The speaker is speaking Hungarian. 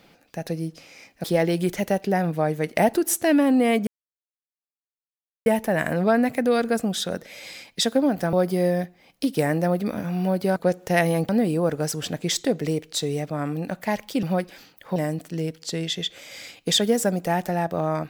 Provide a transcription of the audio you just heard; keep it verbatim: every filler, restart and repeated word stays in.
Tehát, hogy így kielégíthetetlen vagy, vagy el tudsz te menni egy egyáltalán? Van neked orgazmusod? És akkor mondtam, hogy igen, de hogy, hogy akkor te ilyen a női orgazmusnak is több lépcsője van, akár ki, hogy lent lépcső is, és, és hogy ez, amit általában a